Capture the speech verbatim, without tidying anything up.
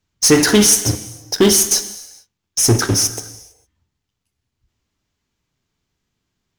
C'est triste, triste, c'est triste.